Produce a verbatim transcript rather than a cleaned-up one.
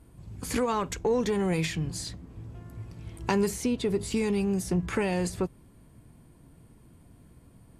throughout all generations, and the seat of its yearnings and prayers for